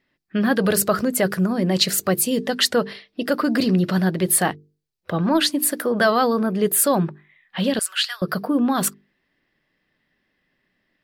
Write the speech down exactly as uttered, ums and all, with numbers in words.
Надо бы распахнуть окно, иначе вспотею так, что никакой грим не понадобится. Помощница колдовала над лицом, а я размышляла, какую маску